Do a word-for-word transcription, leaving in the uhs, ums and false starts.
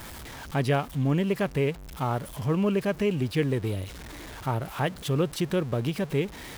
ᱟᱡᱟᱜ ᱢᱚᱱᱮ ᱞᱮᱠᱟᱛᱮ ᱟᱨ ᱦᱚᱲᱢᱚ ᱞᱮᱠᱟᱛᱮ ᱞᱤᱪᱟᱹᱲ ᱞᱮᱫᱮᱭᱟᱭ ᱟᱨ ᱟᱡ ᱪᱚᱞᱚᱛ ᱪᱤᱛᱟᱹᱨ ᱵᱟᱹᱜᱤ ᱠᱟᱛᱮ